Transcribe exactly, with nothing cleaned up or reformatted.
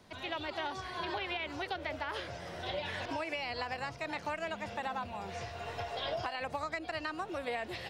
kilómetros y muy bien, muy contenta. Muy bien, la verdad es que mejor de lo que esperábamos. Para lo poco que entrenamos, muy bien.